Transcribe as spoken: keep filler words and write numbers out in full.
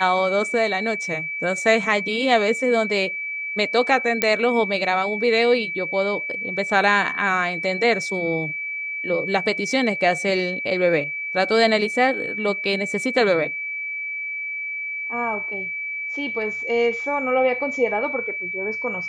o doce de la noche. Entonces allí a veces donde me toca atenderlos o me graban un video y yo puedo empezar a, a entender su, lo- las peticiones que hace el, el bebé. Trato de analizar lo que necesita el bebé. Ah, ok. Sí, pues eso no lo había considerado porque pues yo desconocía